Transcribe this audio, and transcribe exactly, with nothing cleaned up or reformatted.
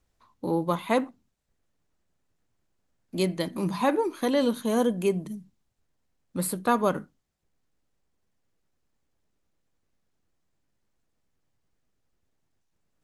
وبحب جدا، وبحب مخلل الخيار جدا، بس بتاع بره.